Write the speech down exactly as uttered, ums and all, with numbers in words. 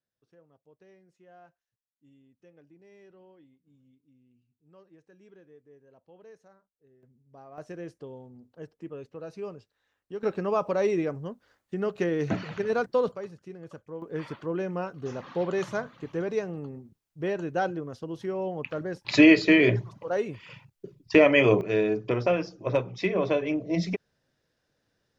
sea una potencia y tenga el dinero y, y, y, no, y esté libre de, de, de la pobreza, eh, va, va a hacer esto, este tipo de exploraciones. Yo creo que no va por ahí, digamos, ¿no? Sino que en general todos los países tienen ese, pro, ese problema de la pobreza que deberían ver de darle una solución o tal vez Sí, sí, por ahí. sí, amigo, eh, pero sabes, o sea, sí, o sea, ni, ni siquiera